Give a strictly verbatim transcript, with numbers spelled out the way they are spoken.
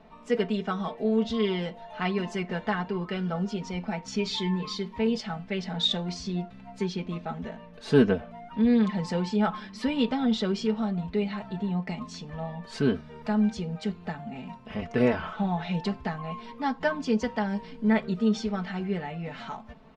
这个地方哈，乌日还有这个大肚跟龙井这一块，其实你是非常非常熟悉这些地方的。是的，嗯，很熟悉哈。所以当然熟悉的话，你对他一定有感情咯。是，感情就重哎。哎，对啊。哦，嘿就重哎，那感情就重，那一定希望他越来越好。